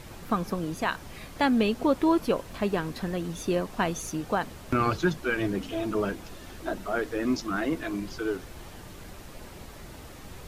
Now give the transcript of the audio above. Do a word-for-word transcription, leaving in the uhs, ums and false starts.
放松一下。但没过多久，他养成了一些坏习惯。I was just burning the candle at at both ends, mate, and sort of